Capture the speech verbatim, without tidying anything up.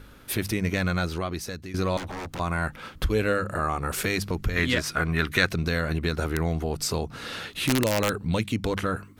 fifteen again, and as Robbie said, these will all go up on our Twitter or on our Facebook pages, yeah. and you'll get them there and you'll be able to have your own votes. So Hugh Lawler, Mikey Butler,